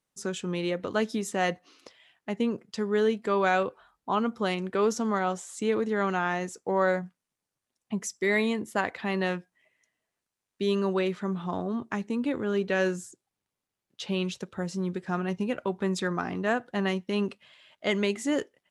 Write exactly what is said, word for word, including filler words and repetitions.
social media. But like you said, I think to really go out on a plane, go somewhere else, see it with your own eyes, or experience that kind of being away from home, I think it really does change the person you become. And I think it opens your mind up. And I think it makes it